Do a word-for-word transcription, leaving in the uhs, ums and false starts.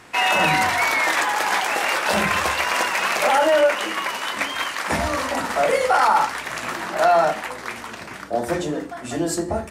Euh, en fait, je, je ne sais pas